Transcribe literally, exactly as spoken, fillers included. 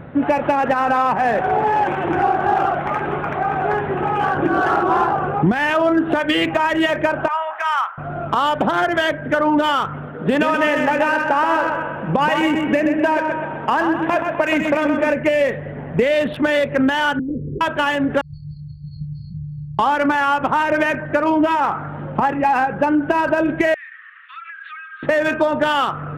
करता जा रहा है। मैं उन सभी कार्यकर्ताओं का आभार व्यक्त करूंगा जिन्होंने लगातार बाईस दिन तक अनथक परिश्रम करके देश में एक नया निष्ठा कायम कर, और मैं आभार व्यक्त करूंगा हर जनता दल के सेवकों का